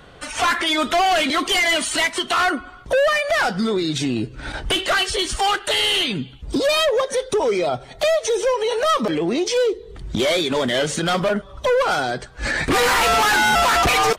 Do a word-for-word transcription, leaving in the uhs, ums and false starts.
What are you doing? You can't have sex with her. Why not, Luigi? Because she's fourteen. Yeah, what's it to you? Age is only a number, Luigi. Yeah, you know what else is a number? What?